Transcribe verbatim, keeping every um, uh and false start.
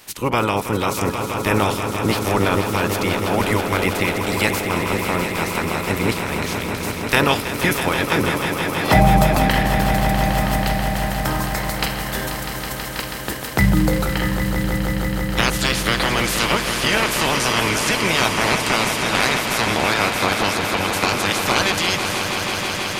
drüber laufen lassen. Dennoch nicht wundern, falls die Audioqualität jetzt am Anfang erst einmal ein wenig eingeschränkt ist. Dennoch viel Freude beim Hören. Herzlich willkommen zurück hier zu unserem Signia Broadcast live zum Neujahr zwanzig fünfundzwanzig. Für alle die,